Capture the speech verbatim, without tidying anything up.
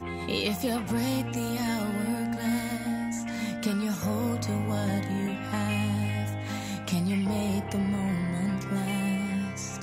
If you break the hourglass, can you hold to what you have? Can you make the moment last?